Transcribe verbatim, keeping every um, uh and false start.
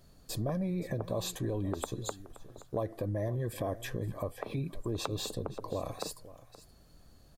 Many industrial uses, like the manufacturing of heat-resistant glass.